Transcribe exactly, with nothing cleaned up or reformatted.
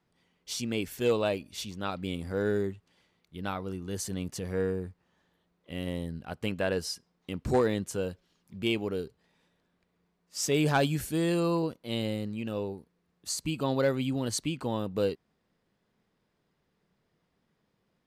she may feel like she's not being heard. You're not really listening to her. And I think that is important to be able to say how you feel and, you know, speak on whatever you want to speak on, but